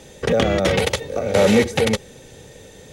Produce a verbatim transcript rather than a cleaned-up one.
uh, uh, mixed in